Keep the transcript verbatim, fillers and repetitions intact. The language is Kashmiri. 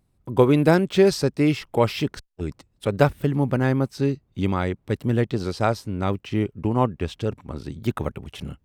گووِنٛداہن چھےٚ سٔتیٖش کوشِک سۭتۍ ژٔداہ فِلمہٕ بناوِمژٕ، یِم آیہِ پٔتمہِ لٹہِ زٕساس نوَ چہِ 'ڈوٗ ناٹ ڈِسٹٔرب' منٛز اِکہٕ وٹہٕ وُچھنہٕ۔